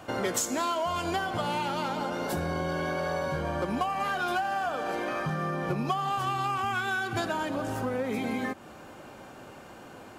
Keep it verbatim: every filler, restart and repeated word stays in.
It's now or never. The more I love, the more that I'm afraid.